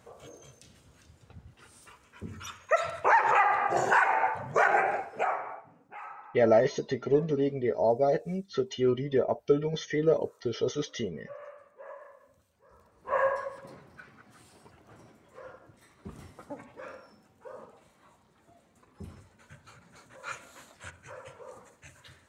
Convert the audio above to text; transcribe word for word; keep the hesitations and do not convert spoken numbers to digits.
Er leistete grundlegende Arbeiten zur Theorie der Abbildungsfehler optischer Systeme.